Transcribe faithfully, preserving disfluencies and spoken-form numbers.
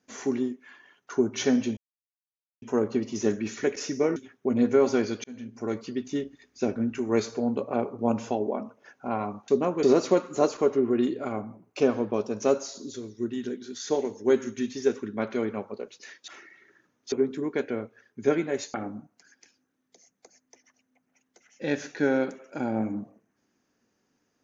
fully to a change in productivity. They'll be flexible. Whenever there is a change in productivity, they're going to respond uh, one for one. Um, so now so that's what that's what we really um, care about, and that's the really like the sort of wedge rigidity that will matter in our models. So we're going to look at a very nice um, F curve um,